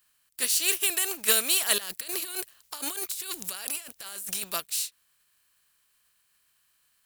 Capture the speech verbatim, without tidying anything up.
کشیر ہندن گرمی علاقن ہند امن چھ واریاہ تازگی بخش۔